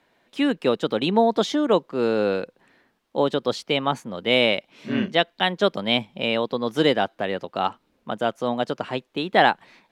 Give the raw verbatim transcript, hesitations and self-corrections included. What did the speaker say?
急遽ちょっとリモート収録をちょっとしてますので、うん、若干ちょっとね、えー、音のズレだったりだとか、まあ、雑音がちょっと入っていたら